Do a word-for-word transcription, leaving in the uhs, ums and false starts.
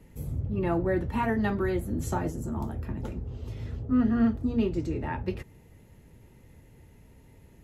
you know, where the pattern number is and the sizes and all that kind of thing. Mm-hmm. You need to do that because